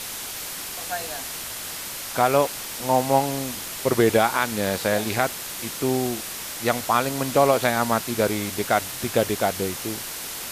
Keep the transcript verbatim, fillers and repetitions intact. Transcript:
Kalau ngomong perbedaan ya, saya lihat itu yang paling mencolok saya amati dari dekade, tiga dekade itu